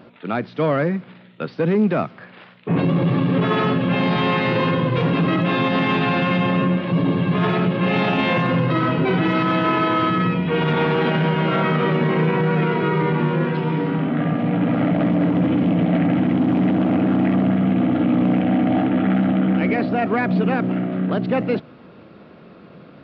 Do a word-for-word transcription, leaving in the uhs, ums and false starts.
Tonight's story, The Sitting Duck. I guess that wraps it up. Let's get this